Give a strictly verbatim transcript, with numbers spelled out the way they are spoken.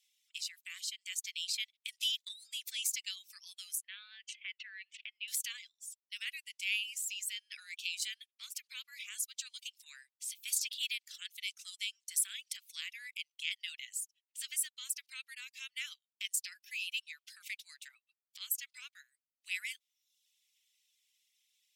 is your fashion destination and the only place to go for all those nods, head turns, and new styles. No matter the day, season, or occasion, Boston Proper has what you're looking for. Sophisticated, confident clothing designed to flatter and get noticed. So visit boston proper dot com now and start creating your perfect wardrobe. Boston Proper. Wear it